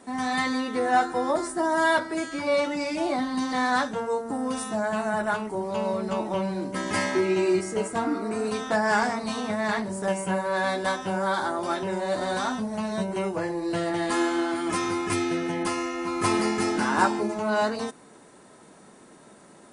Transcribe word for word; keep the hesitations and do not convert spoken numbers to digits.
Halida ko sa pikiri ang naguko sa rangko noon. Isi sambita niyan sa sana kaawan ang gawan na. Ako rin